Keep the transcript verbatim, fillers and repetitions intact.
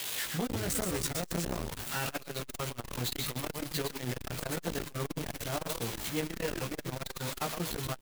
Muy buenas tardes, ahora tengo a Radio del Pueblo, pues y como ha dicho, el Departamento de Economía, Trabajo y Empleo del Gobierno Vasco ha puesto en marcha